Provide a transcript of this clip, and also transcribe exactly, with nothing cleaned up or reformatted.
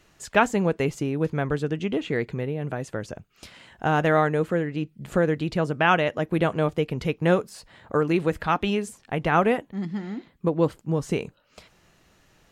discussing what they see with members of the Judiciary Committee and vice versa. Uh, there are no further de- further details about it. Like, we don't know if they can take notes or leave with copies. I doubt it, mm-hmm. but we'll we'll see.